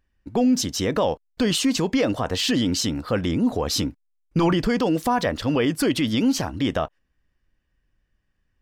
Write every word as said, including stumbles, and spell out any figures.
供给结构对需求变化的适应性和灵活性，努力推动发展成为最具影响力的